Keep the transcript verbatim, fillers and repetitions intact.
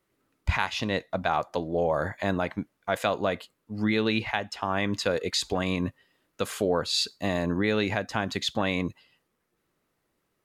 passionate about the lore, and like I felt like really had time to explain the Force and really had time to explain